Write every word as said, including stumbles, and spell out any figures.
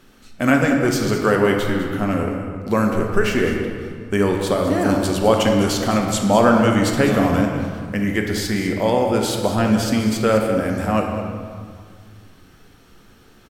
And I think this is a great way to kind of learn to appreciate the old silent yeah. films, is watching this kind of this modern movie's take on it, and you get to see all this behind the scenes stuff and, and how it